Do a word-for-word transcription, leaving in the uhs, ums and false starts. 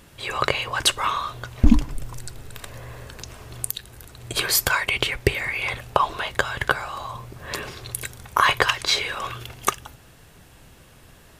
You okay? What's wrong? You started your period. Oh my god, girl. I got you.